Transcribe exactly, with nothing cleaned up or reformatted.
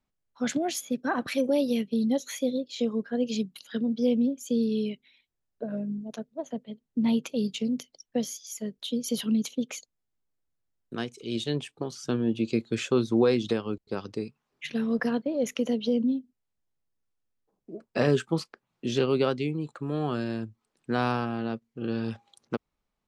Franchement, je sais pas. Après, ouais, il y avait une autre série que j'ai regardée que j'ai vraiment bien aimée. C'est. Euh, attends, comment ça s'appelle? Night Agent. Je sais pas si ça te dit. C'est sur Netflix. Night Agent, je pense que ça me dit quelque chose. Ouais, je l'ai regardé. Je l'ai regardée. Est-ce que t'as bien aimé? Euh, je pense que j'ai regardé uniquement euh, la, la, le-